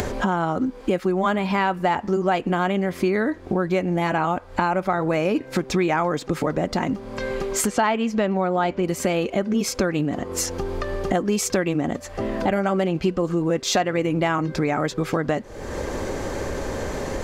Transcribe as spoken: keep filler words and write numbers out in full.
Um, if we want to have that blue light not interfere, we're getting that out, out of our way for three hours before bedtime. Society's been more likely to say at least thirty minutes. At least thirty minutes. I don't know many people who would shut everything down three hours before bed.